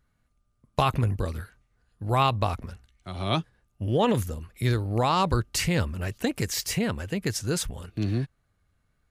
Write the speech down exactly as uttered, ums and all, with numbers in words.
Bachman brother, Rob Bachman. Uh-huh. One of them, either Rob or Tim, and I think it's Tim. I think it's this one. Mm-hmm.